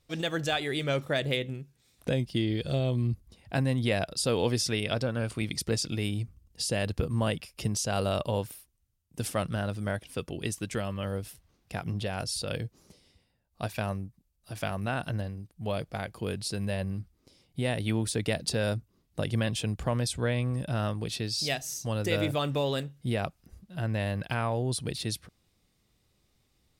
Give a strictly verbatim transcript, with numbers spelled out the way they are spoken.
would never doubt your emo cred, Hayden. Thank you. Um, and then, yeah, so obviously, I don't know if we've explicitly said, but Mike Kinsella of the frontman of American Football is the drummer of Captain Jazz. So I found I found that and then worked backwards. And then, yeah, you also get to, like you mentioned, Promise Ring, um, which is yes, one of Davey the... Davey Von Bolen. Yeah. And then Owls, which is